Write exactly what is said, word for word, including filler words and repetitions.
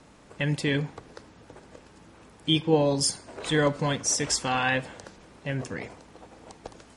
M two equals zero point six five M three.